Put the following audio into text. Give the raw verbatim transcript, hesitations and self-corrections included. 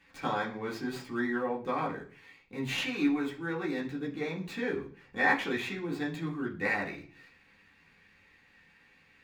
time was his three-year-old daughter. And she was really into the game too. And actually, she was into her daddy.